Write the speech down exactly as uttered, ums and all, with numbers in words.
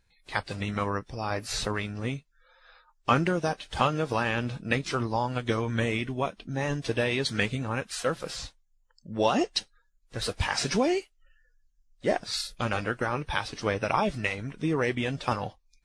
Captain Nemo replied serenely. "Under that tongue of land, nature long ago made what man today is making on its surface." "What? There's a passageway?" "Yes, an underground passageway that I've named the Arabian Tunnel.